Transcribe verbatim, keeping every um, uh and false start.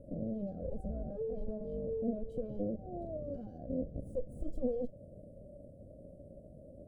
you know, it's more about handling, nurturing um, situations.